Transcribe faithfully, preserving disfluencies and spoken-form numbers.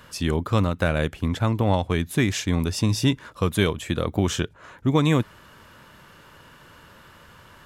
给游客呢带来平昌冬奥会最实用的信息和最有趣的故事。如果您有